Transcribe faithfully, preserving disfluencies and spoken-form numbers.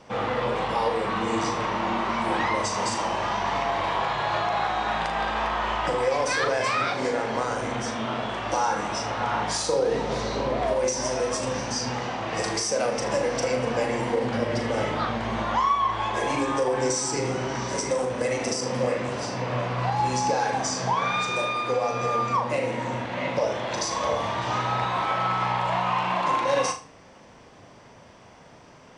power of music will bless us all. And we also ask you to be in our minds, bodies, souls, voices, and instruments as we set out to entertain the many who have come tonight. And even though this city has known many disappointments, please guide us so that we go out there with anything but disappointment. And let us